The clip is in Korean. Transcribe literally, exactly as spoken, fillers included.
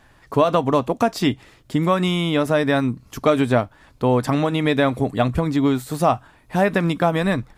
그와 더불어 똑같이 김건희 여사에 대한 주가 조작 또 장모님에 대한 양평지구 수사 해야 됩니까 하면은